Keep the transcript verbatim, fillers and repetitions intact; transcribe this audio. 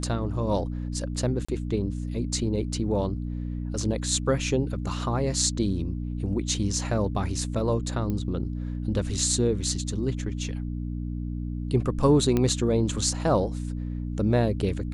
Town Hall, September fifteenth, eighteen eighty-one, as an expression of the high esteem in which he is held by his fellow townsmen and of his services to literature. In proposing Mister Ainsworth's health, the mayor gave a